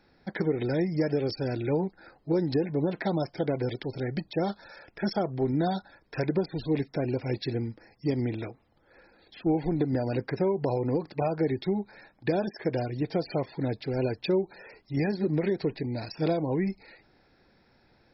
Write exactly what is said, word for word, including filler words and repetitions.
ክብር ላይ እያደረሰ ያለውን ወንጀል በመልካም አስተዳደር እጦት ላይ ብቻ ተሳቦና ተድበስብሶ ሊታለፍ አይችልም የሚል ነው። ጽሑፉ እንደሚያመለክተው በአሁኑ ወቅት በሀገሪቱ ዳር እስከ ዳር እየተስፋፉ ናቸው ያላቸው የሕዝብ ምሬቶችና ሰላማዊ